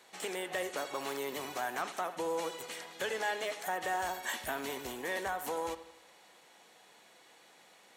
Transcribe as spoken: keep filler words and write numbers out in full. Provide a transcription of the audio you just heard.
Kimedai baba mwenye nyumba nampa bodi, doli na nekada na mimi nwe na vote.